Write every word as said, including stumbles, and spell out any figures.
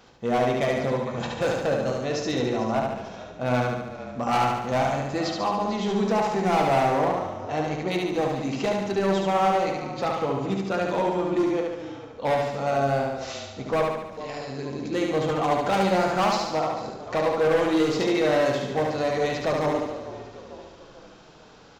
Ja, die kijkt ook, dat wisten jullie al, hè. Uh, maar ja, het is allemaal niet zo goed afgegaan daar, hoor. En ik weet niet of die chemtrails waren, ik, ik zag zo'n vliegtuig overvliegen, of uh, ik kwam, ja, het, het leek wel zo'n Al-Qaeda gast, maar het kan ook een rode J C uh, supporter zijn geweest, kan dan